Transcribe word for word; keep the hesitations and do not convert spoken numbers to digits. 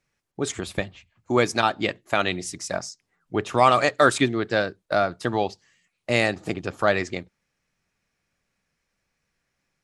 was Chris Finch, who has not yet found any success with Toronto, or excuse me, with the uh, Timberwolves, and think it's a Friday's game.